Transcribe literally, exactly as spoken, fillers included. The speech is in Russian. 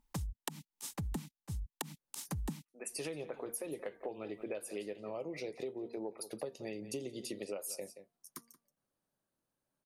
Достижение такой цели, как полная ликвидация ядерного оружия, требует его поступательной делегитимизации.